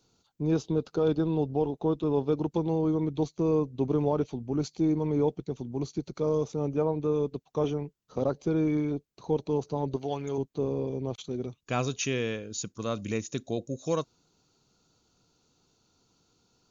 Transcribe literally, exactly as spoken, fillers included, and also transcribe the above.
Ние сме така един отбор, който е във В група, но имаме доста добри млади футболисти, имаме и опитни футболисти, така се надявам да, да покажем характер и хората да станат доволни от а, нашата игра. Каза, че се продават билетите. Колко хора